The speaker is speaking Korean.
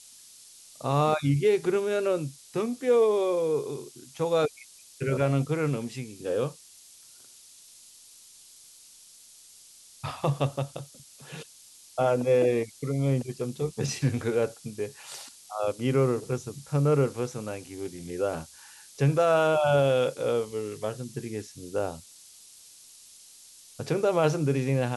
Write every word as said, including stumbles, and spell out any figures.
아, 이게 그러면은 등뼈 조각이 들어가는 그런 음식인가요? 아, 네. 그러면 이제 좀 좁혀지는 것 같은데, 아, 미로를 벗어, 터널을 벗어난 기분입니다. 정답을 말씀드리겠습니다. 정답 말씀드리기 전에